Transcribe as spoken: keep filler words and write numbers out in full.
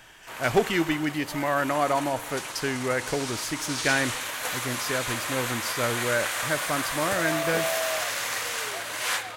Uh, Hookie will be with you tomorrow night. I'm off it to uh, call the Sixers game against South East Melbourne. So uh, have fun tomorrow and... Uh,